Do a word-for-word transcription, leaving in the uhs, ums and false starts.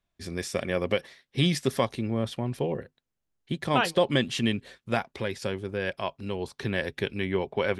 and this, that, and the other, but he's the fucking worst one for it. He can't right. stop mentioning that place over there up north, Connecticut, New York, whatever.